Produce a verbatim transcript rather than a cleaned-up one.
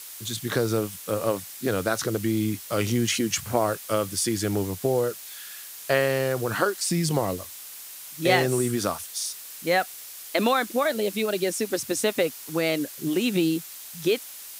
just because of, of you know, that's going to be a huge, huge part of the season moving forward. And when Hurt sees Marlo yes. in Levy's office. Yep. And more importantly, if you want to get super specific, when Levy gets